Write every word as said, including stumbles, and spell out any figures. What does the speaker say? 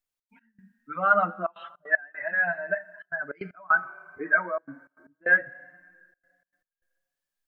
بمعنى صح يعني انا لا احنا بعيد قوي عن بعيد قوي قوي ازاي